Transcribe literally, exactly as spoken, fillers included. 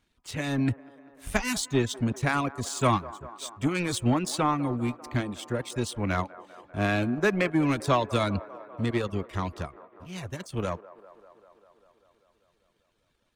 ten fastest Metallica songs. Just doing this one song a week to kind of stretch this one out. And then maybe when it's all done, maybe I'll do a countdown. Yeah, that's what I'll